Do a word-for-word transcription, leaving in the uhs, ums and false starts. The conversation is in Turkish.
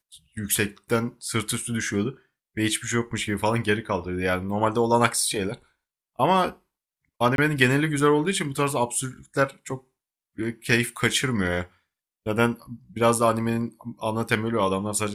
yükseklikten sırt üstü düşüyordu. Ve hiçbir şey yokmuş gibi falan geri kaldırdı. Yani normalde olan aksi şeyler. Ama animenin geneli güzel olduğu için bu tarz absürtlükler çok e, keyif kaçırmıyor ya. Zaten biraz da animenin ana temeli o. Adamlar sadece